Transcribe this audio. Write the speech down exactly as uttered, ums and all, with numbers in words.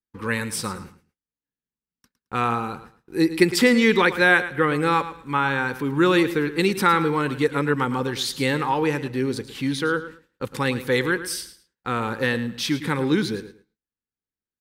grandson. Uh, it continued like that growing up. My, uh, if we really, if there any time we wanted to get under my mother's skin, all we had to do was accuse her of playing favorites, uh, and she would kind of lose it.